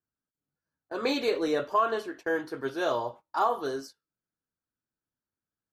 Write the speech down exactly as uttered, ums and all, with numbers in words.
Immediately upon his return to Brazil, Alves